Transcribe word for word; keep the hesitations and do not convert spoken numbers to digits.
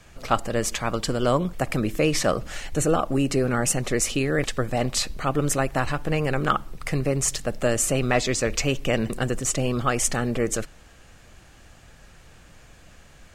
clot that has travelled to the lung that can be fatal. There's a lot we do in our centres here to prevent problems like that happening, and I'm not convinced that the same measures are taken under the same high standards of